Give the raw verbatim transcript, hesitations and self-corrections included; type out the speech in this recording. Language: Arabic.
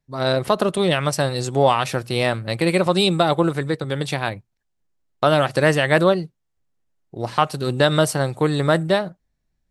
آه، فترة طويلة يعني مثلا أسبوع عشر أيام، يعني كده كده فاضيين بقى كله في البيت ما بيعملش حاجة. فأنا رحت رازع جدول وحاطط قدام مثلا كل مادة